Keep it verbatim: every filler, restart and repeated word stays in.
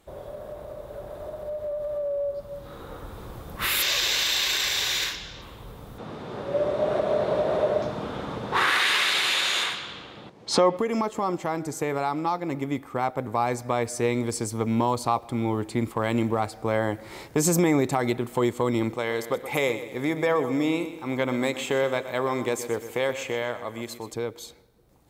So pretty much what I'm trying to say, that I'm not going to give you crap advice by saying this is the most optimal routine for any brass player. This is mainly targeted for euphonium players, but hey, if you bear with me, I'm going to make sure that everyone gets their fair share of useful tips.